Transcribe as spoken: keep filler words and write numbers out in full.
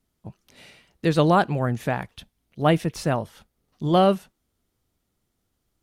There's a lot more, in fact. Life itself. Love